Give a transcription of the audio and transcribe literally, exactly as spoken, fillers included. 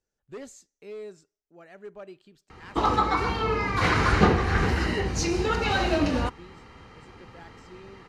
This is what everybody keeps asking. Is it the vaccine?